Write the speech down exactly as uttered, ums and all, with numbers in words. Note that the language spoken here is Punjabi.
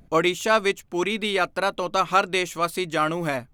ਓਡੀਸ਼ਾ ਵਿੱਚ ਪੁਰੀ ਦੀ ਯਾਤਰਾ ਤੋਂ ਤਾਂ ਹਰ ਦੇਸ਼ਵਾਸੀ ਜਾਣੂ ਹੈ।